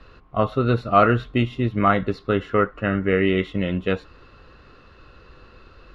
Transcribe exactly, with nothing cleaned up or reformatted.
Also, this otter species might display short-term variation in just